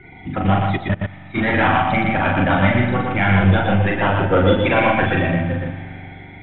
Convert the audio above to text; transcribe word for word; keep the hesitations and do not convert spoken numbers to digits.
Informazione. Si vedrà che i casi da Meditor che hanno già completato prodotti l'anno precedente.